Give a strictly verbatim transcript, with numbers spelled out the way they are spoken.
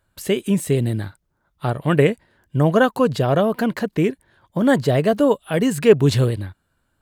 ᱥᱮᱡ ᱤᱧ ᱥᱮᱱ ᱮᱱᱟ ᱟᱨ ᱚᱸᱰᱮ ᱱᱳᱝᱨᱟ ᱠᱚ ᱡᱟᱣᱨᱟ ᱟᱠᱟᱱ ᱠᱷᱟᱹᱛᱤᱨ ᱚᱱᱟ ᱡᱟᱭᱜᱟ ᱫᱚ ᱟᱹᱲᱤᱥ ᱜᱮ ᱵᱩᱡᱷᱟᱹᱣ ᱮᱱᱟ ᱾